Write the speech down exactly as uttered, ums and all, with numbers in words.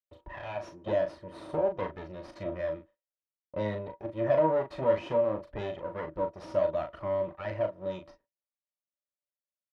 past guests who sold their business to him. And if you head over to our show notes page over at built to sell dot com, I have linked